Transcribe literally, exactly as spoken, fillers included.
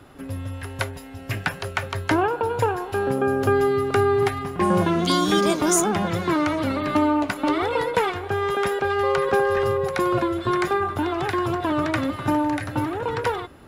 വീരരസം.